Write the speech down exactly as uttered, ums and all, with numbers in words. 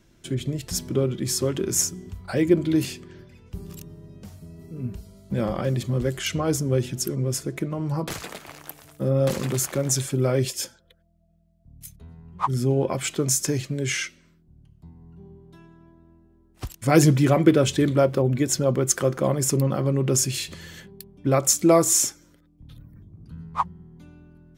Natürlich nicht. Das bedeutet, ich sollte es eigentlich ja eigentlich mal wegschmeißen, weil ich jetzt irgendwas weggenommen habe. Äh, und das Ganze vielleicht so abstandstechnisch. Ich weiß nicht, ob die Rampe da stehen bleibt, darum geht es mir aber jetzt gerade gar nicht, sondern einfach nur, dass ich Platz lasse.